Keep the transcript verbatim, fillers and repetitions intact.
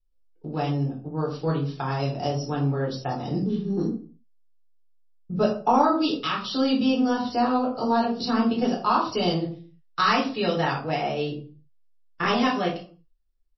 when we're forty-five as when we're seven. Mm-hmm. But are we actually being left out a lot of the time? Because often I feel that way. I have like